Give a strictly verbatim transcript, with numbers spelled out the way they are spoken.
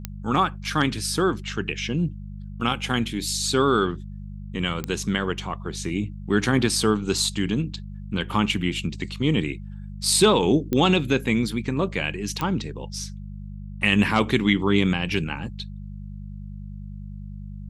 we're not trying to serve tradition. We're not trying to serve, you know, this meritocracy. We're trying to serve the student and their contribution to the community. So one of the things we can look at is timetables. And how could we reimagine that?